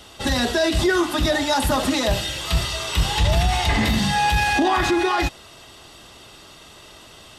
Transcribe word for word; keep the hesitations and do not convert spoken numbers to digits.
Thank you for getting us up here. Watch you guys.